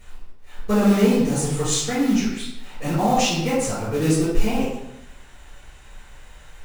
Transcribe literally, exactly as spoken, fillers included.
But a maid does it for strangers, and all she gets out of it is the pay.